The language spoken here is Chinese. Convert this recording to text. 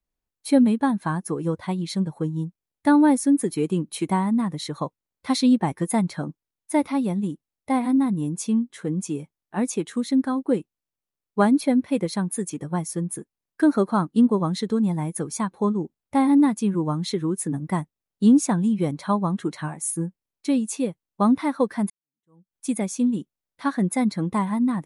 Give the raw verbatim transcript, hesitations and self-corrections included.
却没办法左右他一生的婚姻。当外孙子决定娶戴安娜的时候，他是一百个赞成。在他眼里，戴安娜年轻纯洁，而且出身高贵，完全配得上自己的外孙子。更何况英国王室多年来走下坡路，戴安娜进入王室如此能干，影响力远超王储查尔斯。这一切王太后看在眼中，记在心里。她很赞成戴安娜的